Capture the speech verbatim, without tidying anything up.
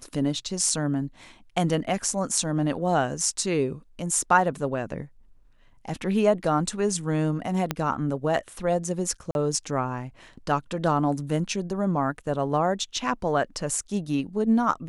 finished his sermon, and an excellent sermon it was, too, in spite of the weather. After he had gone to his room and had gotten the wet threads of his clothes dry, Doctor Donald ventured the remark that a large chapel at Tuskegee would not